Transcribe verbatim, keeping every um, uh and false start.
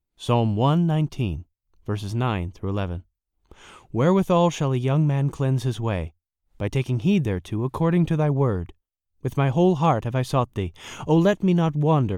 Psalm one nineteen, verses nine through eleven. Wherewithal shall a young man cleanse his way? By taking heed thereto according to thy word. With my whole heart have I sought thee. O let me not wander